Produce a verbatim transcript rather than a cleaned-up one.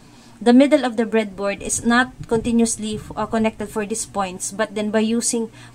the middle of the breadboard is not continuously uh, connected for these points, but then by using